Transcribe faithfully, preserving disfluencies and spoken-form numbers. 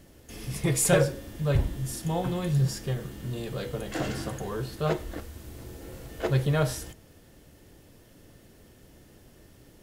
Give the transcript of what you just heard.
Because, like, small noises scare me, like, when it comes to horror stuff. Like, you know...